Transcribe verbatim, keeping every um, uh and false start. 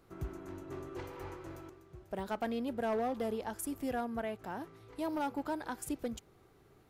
Penangkapan ini berawal dari aksi viral mereka yang melakukan aksi pencurian